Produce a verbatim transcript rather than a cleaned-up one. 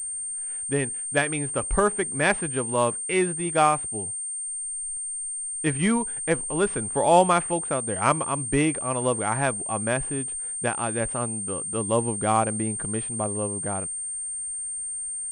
then that means the perfect message of love is the gospel. If you, if listen, for all my folks out there, I'm I'm big on a love of God. I have a message that uh, that's on the, the love of God and being commissioned by the love of God.